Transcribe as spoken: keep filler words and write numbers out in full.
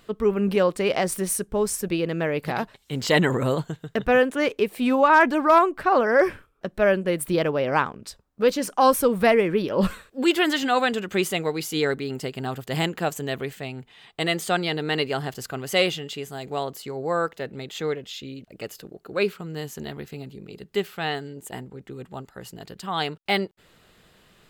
proven guilty, as this is supposed to be in America. In general. Apparently, if you are the wrong color, apparently it's the other way around. Which is also very real. We transition over into the precinct where we see her being taken out of the handcuffs and everything. And then Sonia and Amenadiel have this conversation. She's like, well, it's your work that made sure that she gets to walk away from this and everything. And you made a difference. And we do it one person at a time. And